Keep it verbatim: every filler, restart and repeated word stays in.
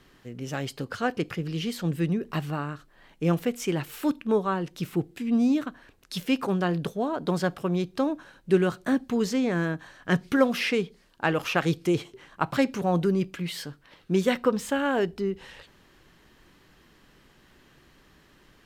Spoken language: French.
Les aristocrates, les privilégiés sont devenus avares. Et en fait, c'est la faute morale qu'il faut punir qui fait qu'on a le droit, dans un premier temps, de leur imposer un, un plancher à leur charité. Après, ils pourront en donner plus. Mais il y a comme ça... De...